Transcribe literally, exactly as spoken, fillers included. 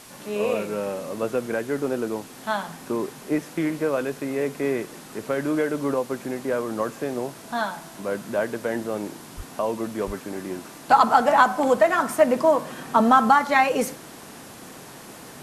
और बस अब ग्रेजुएट होने लगा हूँ। हाँ। तो इस फील्ड के वाले से ये है कि if I do get a good opportunity I would not से no, but that depends on how good the opportunity is. तो अब अगर आपको होता है ना, अक्सर देखो अम्मा अब्बा चाहे इस